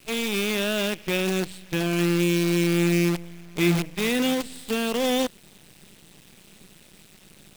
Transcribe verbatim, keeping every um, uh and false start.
إياك نستعين اهدنا